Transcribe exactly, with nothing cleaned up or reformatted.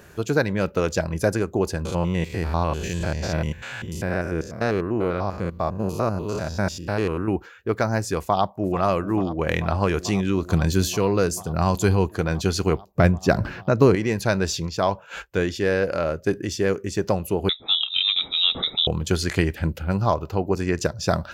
说就算你没有得奖，你在这个过程中你也可以好好的宣传一下你你现在的现在有入围的话，把目让很多奖项其他有入又刚开始有发布，然后有入围，然后有进入可能就是 shortlist， 然后最后可能就是会有颁奖，那都有一连串的行销的一些呃这一些一些动作会。我们就是可以很很好的透过这些奖项